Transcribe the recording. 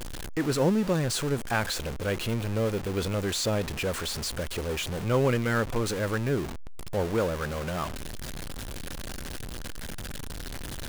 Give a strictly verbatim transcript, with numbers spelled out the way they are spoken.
It was only by a sort of accident that I came to know that there was another side to Jefferson's speculation that no one in Mariposa ever knew, or will ever know now.